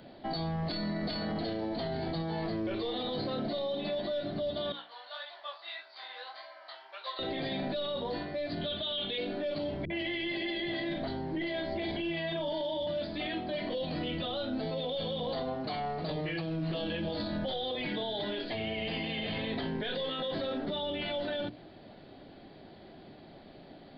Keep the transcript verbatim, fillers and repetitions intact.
Perdónanos, Antonio, perdona la impaciencia, perdona que vengamos esta tarde interrumpir. Y es que quiero decirte con mi canto lo que nunca le hemos podido decir. Perdónanos, Antonio, perdona.